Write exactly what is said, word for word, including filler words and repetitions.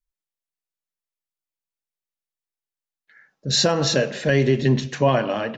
The sunset faded into twilight